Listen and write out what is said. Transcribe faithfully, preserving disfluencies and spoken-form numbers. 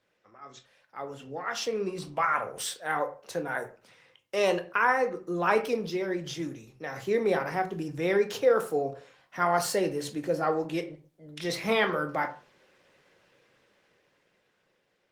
I was I was washing these bottles out tonight, and I liken Jerry Jeudy. Now, hear me out. I have to be very careful how I say this because I will get just hammered by